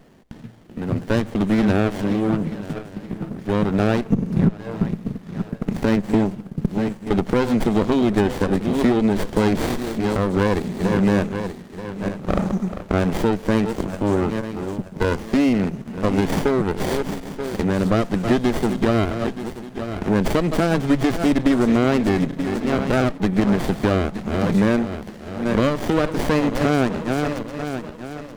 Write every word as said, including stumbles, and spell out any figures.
And I'm thankful to be in the house of the Lord well tonight. I'm thankful for the presence of the Holy Ghost that we can feel in this place already. Amen. Uh, I'm so thankful for the theme of this service. Amen. About the goodness of God. And sometimes we just need to be reminded about the goodness of God. Amen. But also at the same time,